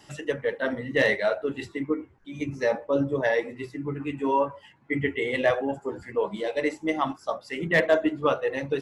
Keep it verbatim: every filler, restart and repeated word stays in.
से जब डाटा मिल जाएगा तो डिस्ट्रीब्यूट की एग्जांपल जो है, डिस्ट्रीब्यूट की जो भी डिटेल है वो फुलफिल होगी। अगर इसमें हम सबसे ही डाटा भिजवाते रहें तो